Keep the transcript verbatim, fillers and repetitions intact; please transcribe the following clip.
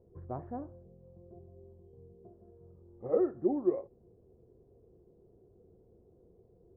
Wasser? Hey, du da!